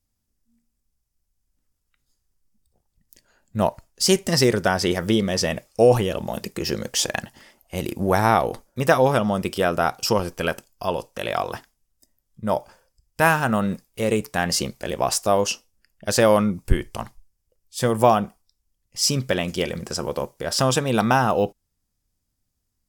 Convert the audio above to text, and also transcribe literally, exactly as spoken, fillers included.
No, sitten siirrytään siihen viimeiseen ohjelmointikysymykseen. Eli wow, mitä ohjelmointikieltä suosittelet aloittelijalle? No, tämähän on erittäin simppeli vastaus, ja se on Python. Se on vaan simppelein kieli, mitä sä voit oppia. Se on se, millä mä oppin